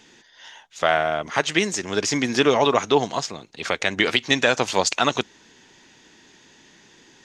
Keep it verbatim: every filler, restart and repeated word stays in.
فمحدش بينزل، المدرسين بينزلوا يقعدوا لوحدهم اصلا، فكان بيبقى في اتنين تلاته في الفصل. انا كنت